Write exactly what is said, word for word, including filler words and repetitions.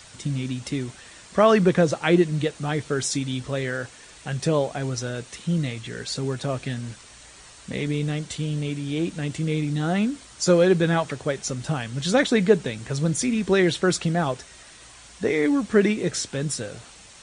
nineteen eighty-two. Probably because I didn't get my first C D player until I was a teenager. So we're talking maybe nineteen eighty-eight, nineteen eighty-nine. So it had been out for quite some time, which is actually a good thing, because when C D players first came out, they were pretty expensive.